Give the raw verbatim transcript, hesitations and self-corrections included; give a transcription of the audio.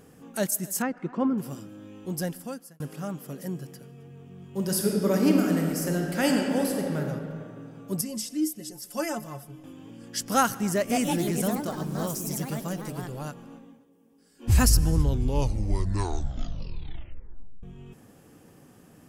Als die Zeit gekommen war und sein Volk seinen Plan vollendete und es für Ibrahim a.s. keinen Ausweg mehr gab und sie ihn schließlich ins Feuer warfen, sprach dieser edle Gesandte Allahs diese gewaltige Dua. Hasbunallahu wa ni'mal